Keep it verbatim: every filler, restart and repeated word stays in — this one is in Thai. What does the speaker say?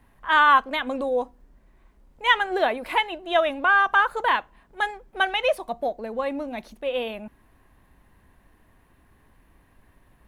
อ่าเนี่ยมึงดูเนี่ยมันเหลืออยู่แค่นิดเดียวเองบ้าป้าคือแบบมันมันไม่ได้สกปรกเลยเว้ยมึงอะคิดไปเอง